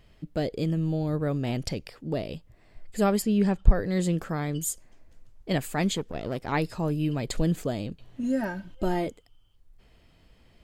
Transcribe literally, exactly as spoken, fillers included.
but in a more romantic way. Because obviously you have partners in crimes in a friendship way. Like, I call you my twin flame. Yeah. But